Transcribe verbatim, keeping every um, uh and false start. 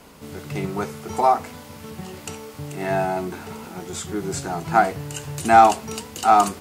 that came with the clock, and I just screw this down tight. Now, um,